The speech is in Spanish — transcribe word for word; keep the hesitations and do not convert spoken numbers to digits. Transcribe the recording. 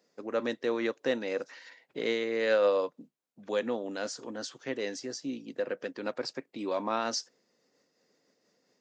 seguramente voy a obtener, eh, bueno, unas, unas sugerencias y, y de repente una perspectiva más